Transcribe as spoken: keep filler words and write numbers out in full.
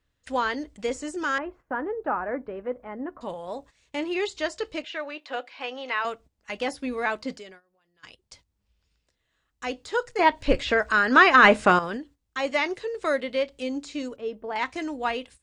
One, this is my son and daughter, David and Nicole, and here's just a picture we took hanging out. I guess we were out to dinner one night. I took that picture on my iPhone. I then converted it into a black and white